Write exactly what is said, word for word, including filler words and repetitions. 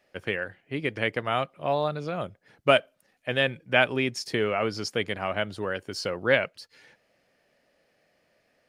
with here. He could take him out all on his own. But and then that leads to, I was just thinking how Hemsworth is so ripped.